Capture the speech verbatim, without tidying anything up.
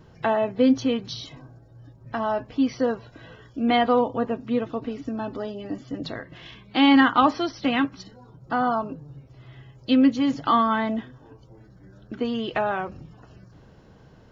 a vintage uh, piece of metal with a beautiful piece of mud bling in the center. And I also stamped um, images on the uh,